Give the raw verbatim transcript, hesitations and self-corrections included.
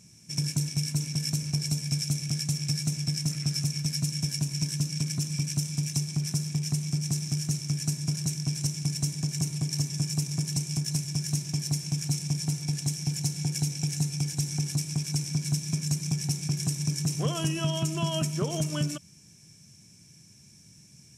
Well, you're not showing.